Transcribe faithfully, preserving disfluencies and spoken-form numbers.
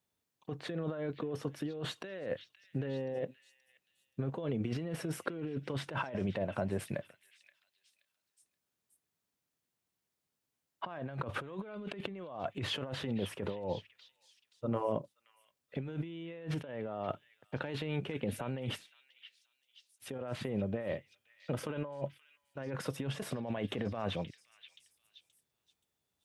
こっちの大学を卒業して、で向こうにビジネススクールとして入るみたいな感じですね。はい、なんかプログラム的には一緒らしいんですけど、その エムビーエー 自体が社会人経験さんねん必要らしいので、それの大学卒業してそのまま行けるバージョン